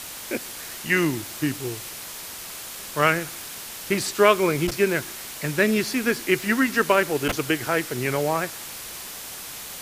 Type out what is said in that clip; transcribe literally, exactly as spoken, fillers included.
You people, right? He's struggling. He's getting there. And then you see this. If you read your Bible, there's a big hyphen. You know why?